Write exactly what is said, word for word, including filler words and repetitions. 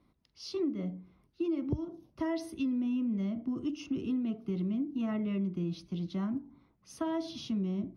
Şimdi yine bu ters ilmeğimle bu üçlü ilmeklerimin yerlerini değiştireceğim. Sağ şişimi